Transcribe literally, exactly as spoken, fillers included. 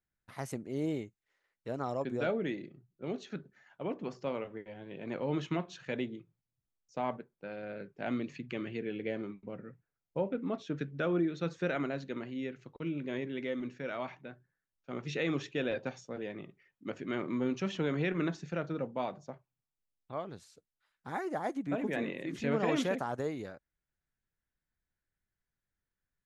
حاسم ايه؟ يا نهار في ابيض. الدوري الماتش في أنا برضه بستغرب يعني يعني هو مش ماتش خارجي صعب ت- تأمن فيه الجماهير اللي جاية من بره. هو بيبقى ماتش في الدوري قصاد فرقة ملهاش جماهير، فكل الجماهير اللي جاية من فرقة واحدة، فما فيش أي مشكلة تحصل يعني. ما, في... ما ما بنشوفش جماهير من نفس الفرقة بتضرب بعض، صح؟ خالص. عادي عادي، بيكون طيب في يعني في مش في هيبقى في أي مناوشات مشاكل. عاديه.